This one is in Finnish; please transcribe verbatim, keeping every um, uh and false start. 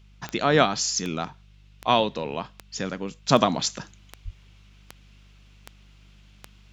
lähti ajaa sillä autolla sieltä kuin satamasta.